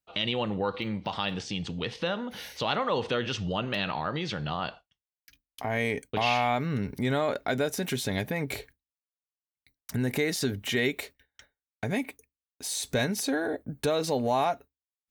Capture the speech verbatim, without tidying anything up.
anyone working behind the scenes with them. So I don't know if they're just one-man armies or not. I, Which, um, you know, that's interesting. I think in the case of Jake, I think Spencer does a lot